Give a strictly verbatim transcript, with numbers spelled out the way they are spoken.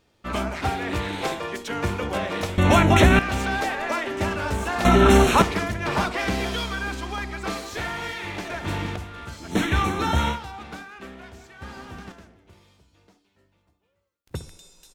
But honey, you turned away. What can I say? What can I say? How can you, how can you do me this way? 'Cause I'm chained to your love and affection.